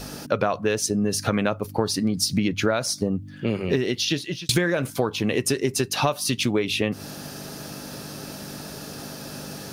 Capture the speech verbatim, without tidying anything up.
about this and this coming up. Of course, it needs to be addressed, and mm-hmm. it, it's just it's just very unfortunate. It's a it's a tough situation.